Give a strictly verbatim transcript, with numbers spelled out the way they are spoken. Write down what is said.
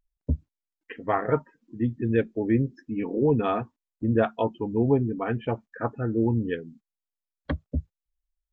Quart liegt in der Provinz Girona in der Autonomen Gemeinschaft Katalonien.